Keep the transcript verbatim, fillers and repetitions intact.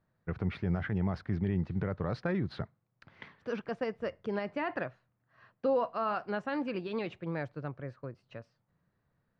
в том числе ношение масок и измерение температуры, остаются. Что же касается кинотеатров, то э, на самом деле я не очень понимаю, что там происходит сейчас.